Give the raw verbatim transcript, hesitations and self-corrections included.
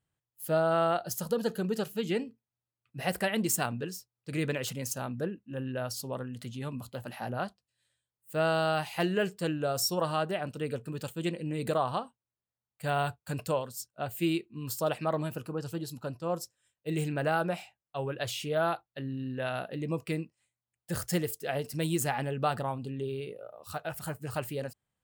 فاستخدمت الكمبيوتر فيجن بحيث كان عندي سامبلز تقريبا عشرين سامبل للصور اللي تجيهم بمختلف الحالات، فحللت الصورة هذه عن طريق الكمبيوتر فيجن إنه يقراها ككنتورز. في مصطلح مرة مهم في الكمبيوتر فيجن اسمه كنتورز، اللي هي الملامح أو الأشياء اللي ممكن تختلف يعني تميزها عن الباك جراوند اللي في الخلفية نفسها.